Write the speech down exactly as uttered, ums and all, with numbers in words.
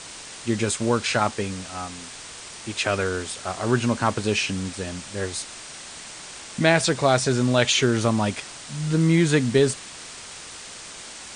you're just workshopping um, each other's uh, original compositions, and there's master classes and lectures on like the music biz